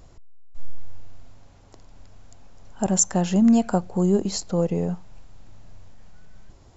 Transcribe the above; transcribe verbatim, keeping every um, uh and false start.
расскажи мне какую историю